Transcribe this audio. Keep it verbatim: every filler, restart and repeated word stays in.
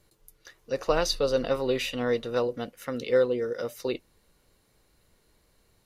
The class was an evolutionary development from the earlier of fleet.